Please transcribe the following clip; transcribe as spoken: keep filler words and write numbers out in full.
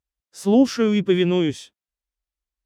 Слушаю и повинуюсь.